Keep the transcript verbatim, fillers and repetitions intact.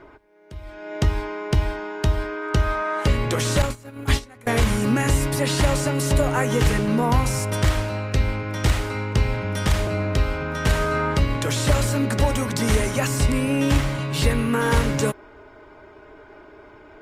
Do šel jsem až na krajní mez, přešel jsem sto a jeden most. Došel jsem k bodu, kdy je jasný, že mám do